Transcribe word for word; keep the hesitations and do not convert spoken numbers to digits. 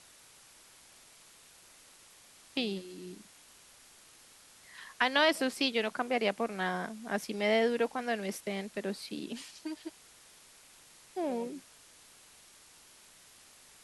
Y... Ah, no, eso sí, yo no cambiaría por nada. Así me dé duro cuando no estén, pero sí. Mm.